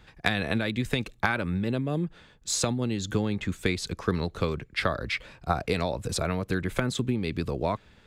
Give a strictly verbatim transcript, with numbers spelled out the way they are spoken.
And and I do think at a minimum, someone is going to face a criminal code charge uh, in all of this. I don't know what their defense will be. Maybe they'll walk.